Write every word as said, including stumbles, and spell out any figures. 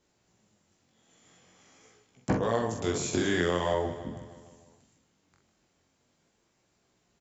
правда сериал